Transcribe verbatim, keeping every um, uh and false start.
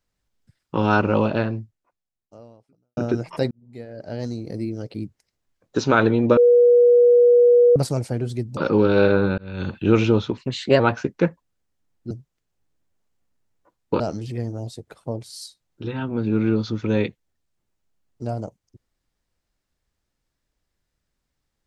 هو على الروقان. اه. أنا بت- محتاج اغاني قديمه اكيد. بتسمع لمين بقى؟ بسمع الفيروز جدا. وجورج وسوف مش جاي معاك سكة؟ و- لا مش جاي معايا سكه خالص. ليه يا عم؟ جورج وسوف رايق. لا لا.